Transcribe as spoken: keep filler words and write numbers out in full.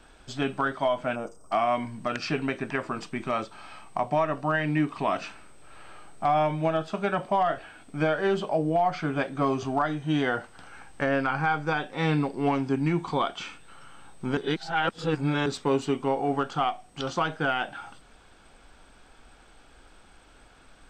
Did break off in it, um, but it shouldn't make a difference because I bought a brand new clutch. Um, when I took it apart, there is a washer that goes right here, and I have that in on the new clutch. The exhaust is supposed to go over top just like that.